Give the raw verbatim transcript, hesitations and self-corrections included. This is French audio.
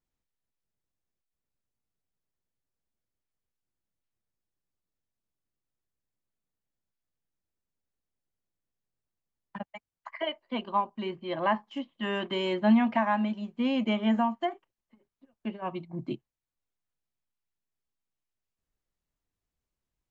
Avec très très grand plaisir. L'astuce euh, des oignons caramélisés et des raisins secs, c'est sûr que j'ai envie de goûter.